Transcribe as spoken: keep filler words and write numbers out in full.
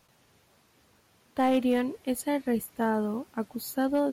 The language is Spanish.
Tyrion es arrestado, acusado